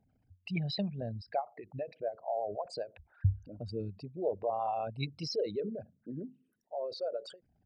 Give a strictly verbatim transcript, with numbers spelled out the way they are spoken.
de har simpelthen skabt et netværk over WhatsApp. Ja. Altså, de bruger bare, de, de sidder hjemme, mm-hmm. og så er der tre